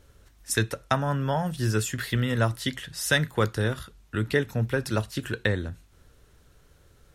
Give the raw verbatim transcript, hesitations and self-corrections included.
Cet amendement vise à supprimer l'article cinq quater, lequel complète l'article L.